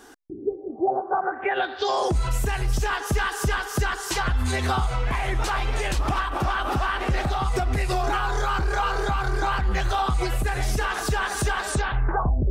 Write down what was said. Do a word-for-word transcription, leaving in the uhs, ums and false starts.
I'ma kill him too. Sending shots, shots, shots, shots, shots, nigga. Everybody get pop, pop, pop, nigga. The nigga run, run, run, run, run, nigga. We sending shots, shots, shots, shots.